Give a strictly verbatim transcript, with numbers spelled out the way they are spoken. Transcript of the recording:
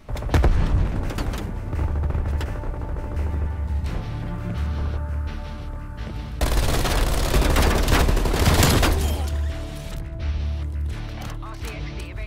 R C X D